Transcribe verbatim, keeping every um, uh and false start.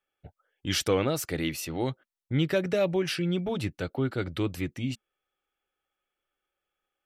И что она, скорее всего, никогда больше не будет такой, как до две тысячи